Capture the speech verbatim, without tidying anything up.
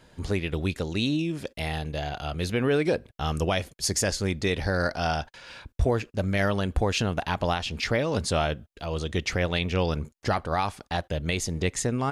completed a week of leave, and uh, um, it's been really good. Um, the wife successfully did her uh, por- the Maryland portion of the Appalachian Trail, and so I, I was a good trail angel and dropped her off at the Mason-Dixon line.